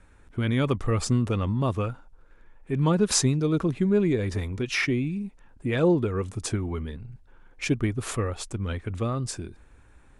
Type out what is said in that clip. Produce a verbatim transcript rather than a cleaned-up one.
To any other person than a mother, it might have seemed a little humiliating that she, the elder of the two women, should be the first to make advances.